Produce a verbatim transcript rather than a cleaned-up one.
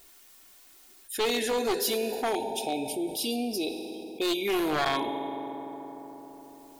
非洲的金矿产出金子被运往